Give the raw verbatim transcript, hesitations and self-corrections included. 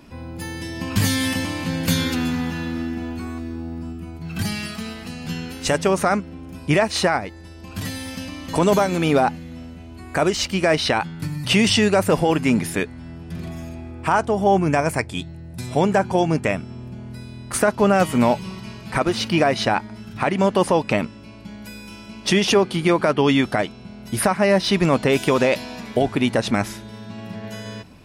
社長さん、いらっしゃい。この番組は株式会社九州ガスホールディングス、ハートホーム長崎本田工務店、草コナーズの株式会社張本総研、中小企業家同友会諫早支部の提供でお送りいたします。